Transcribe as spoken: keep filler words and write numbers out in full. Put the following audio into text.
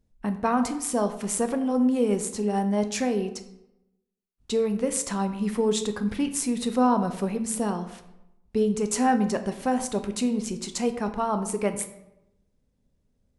and bound himself for seven long years to learn their trade. During this time he forged a complete suit of armour for himself, being determined at the first opportunity to take up arms against